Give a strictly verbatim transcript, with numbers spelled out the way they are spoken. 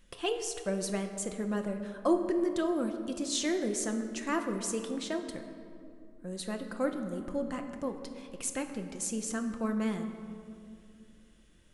"Haste, Rose Red," said her mother. "Open the door. It is surely some traveller seeking shelter." Rose Red accordingly pulled back the bolt, expecting to see some poor man.